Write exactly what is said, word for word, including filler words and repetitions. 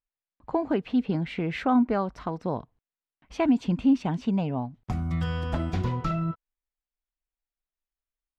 工会批评是双标操作。下面请听详细内容。